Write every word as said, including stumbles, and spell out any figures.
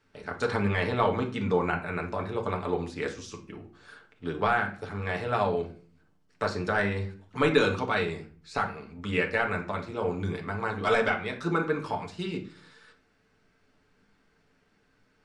ครับจะทำยังไงให้เราไม่กินโดนัทอันนั้นตอนที่เรากำลังอารมณ์เสียสุดๆอยู่หรือว่าจะทำยังไงให้เราตัดสินใจไม่เดินเข้าไปสั่งเบียร์แก้วนั้นตอนที่เราเหนื่อยมากๆอยู่อะไรแบบนี้คือมันเป็นของที่